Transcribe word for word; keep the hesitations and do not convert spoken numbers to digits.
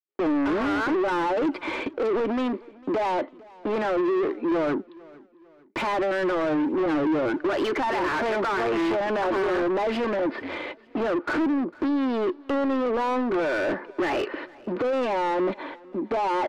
uh-huh. right? It would mean that, you know, your, your pattern or, you know, your what you cut out, translation of uh-huh. your measurements, you know, couldn't be any longer right. than that